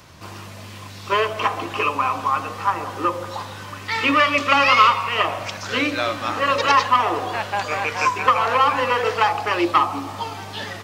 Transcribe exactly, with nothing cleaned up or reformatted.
First Captain Kilowell by the tail, look. See where we blow them up? There. See? Little black hole. You've got a lovely little black belly button.